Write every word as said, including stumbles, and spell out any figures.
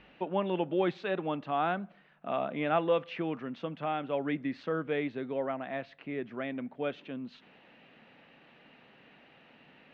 But one little boy said one time, uh, and I love children. Sometimes I'll read these surveys. They go around and ask kids random questions.